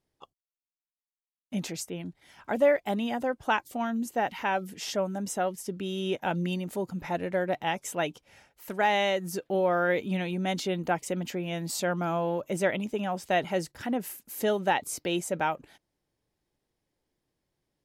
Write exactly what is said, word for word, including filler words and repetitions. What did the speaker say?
Interesting. Are there any other platforms that have shown themselves to be a meaningful competitor to X, like Threads, or, you know, you mentioned Doximetry and Sermo. Is there anything else that has kind of filled that space about